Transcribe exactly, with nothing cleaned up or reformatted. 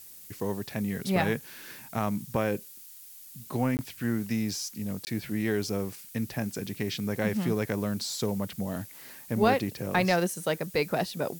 for over ten years, yeah. right? Um, but going through these, you know, two, three years of intense education, like mm-hmm. I feel like I learned so much more and what, more details. I know this is like a big question, but